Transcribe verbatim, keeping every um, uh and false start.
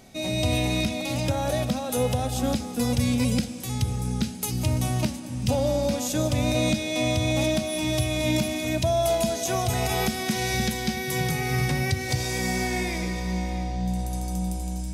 কারে ভালোবাসো তুমি মৌসুমী